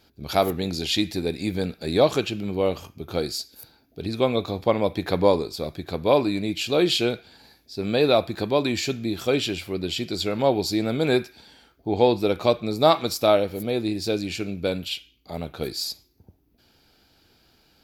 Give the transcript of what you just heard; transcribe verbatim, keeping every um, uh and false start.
The Mechaber brings a shita that even a yochid should be mevarach because, but he's going al kaponim al pi Kabbalah. So al pi Kabbalah you need shloisha. So meila al pi Kabbalah you should be choishish for the shitas Ramah. We'll see in a minute who holds that a cotton is not mitzdaref, and meila he says you shouldn't bench on a kais.